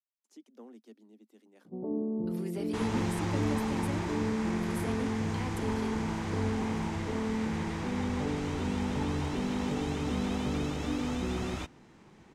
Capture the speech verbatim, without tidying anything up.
dans les cabinets vétérinaires. Vous avez aimé ce podcast Exam ? Vous allez adorer.